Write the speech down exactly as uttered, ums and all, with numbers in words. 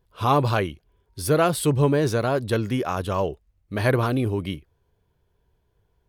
ہاں بھائی، ذرا صبح میں ذرا جلدی آ جاؤ، مہربانی ہوگی۔